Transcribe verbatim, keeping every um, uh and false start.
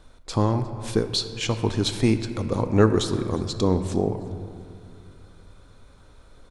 Tom Phipps shuffled his feet about nervously on the stone floor.